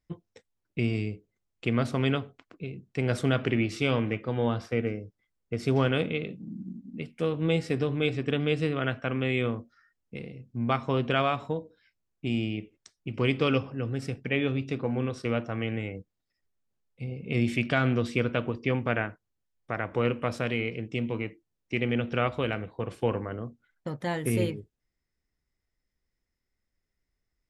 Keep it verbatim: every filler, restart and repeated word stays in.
eh, que más o menos eh, tengas una previsión de cómo va a ser. Eh, decir, bueno, eh, estos meses, dos meses, tres meses van a estar medio eh, bajo de trabajo y, y por ahí todos los, los meses previos, viste, como uno se va también eh, eh, edificando cierta cuestión para, para poder pasar eh, el tiempo que tiene menos trabajo de la mejor forma, ¿no? Total, Eh, sí.